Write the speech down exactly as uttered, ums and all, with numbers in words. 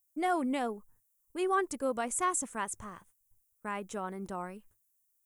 No, no, we want to go by Sassafras Path, cried John and Dorry.